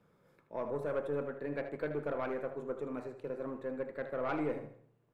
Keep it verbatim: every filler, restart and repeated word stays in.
और बहुत सारे बच्चों से अपने ट्रेन का टिकट भी करवा लिया था। कुछ बच्चों ने मैसेज किया था सर हम ट्रेन का टिकट करवा लिए हैं,